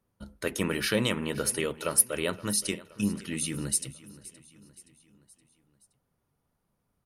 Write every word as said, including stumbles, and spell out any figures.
Таким решениям недостает транспарентности и инклюзивности.